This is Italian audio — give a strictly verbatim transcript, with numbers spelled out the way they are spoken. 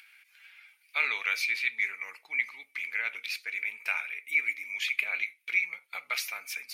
Allora si esibirono alcuni gruppi in grado di sperimentare ibridi musicali prima abbastanza insoliti.